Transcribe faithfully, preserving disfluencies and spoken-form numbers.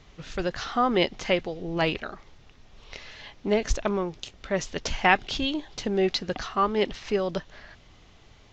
for the comment table later. Next, I'm going to press the Tab key to move to the comment field